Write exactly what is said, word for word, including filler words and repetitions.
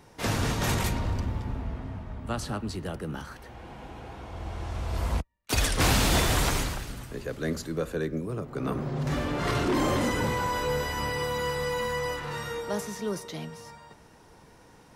Was haben Sie da gemacht? Ich habe längst überfälligen Urlaub genommen. Was ist los, James?